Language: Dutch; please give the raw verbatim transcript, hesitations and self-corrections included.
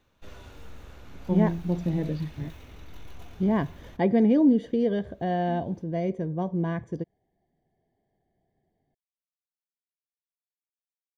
van ja. wat we hebben, zeg maar. Ja, nou, ik ben heel nieuwsgierig uh, om te weten wat maakte de